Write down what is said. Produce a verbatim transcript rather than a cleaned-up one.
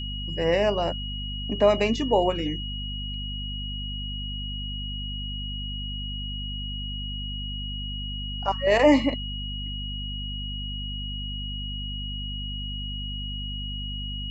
novela. Então é bem de boa ali. Ah, é?